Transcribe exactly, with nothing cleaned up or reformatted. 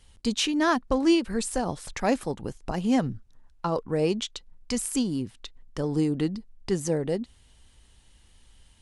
Did she not believe herself trifled with by him, outraged, deceived, deluded, deserted?